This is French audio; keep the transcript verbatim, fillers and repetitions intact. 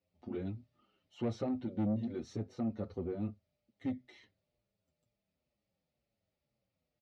Poulain, soixante-deux mille sept cent quatre-vingts Cuques